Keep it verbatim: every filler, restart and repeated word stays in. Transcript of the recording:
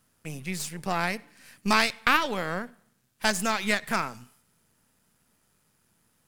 me. Jesus replied, my hour has not yet come.